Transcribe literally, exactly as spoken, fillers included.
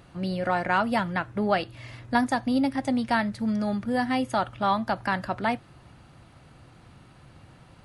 มีรอยร้าวอย่างหนักด้วยหลังจากนี้นะคะจะมีการชุมนุมเพื่อให้สอดคล้องกับการขับไล่